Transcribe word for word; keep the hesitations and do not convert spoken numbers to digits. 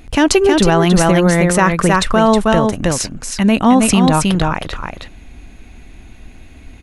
Counting, Counting the dwellings, the dwellings there were exactly, there were exactly twelve, twelve buildings, buildings, and they all, and they seemed, all seemed occupied.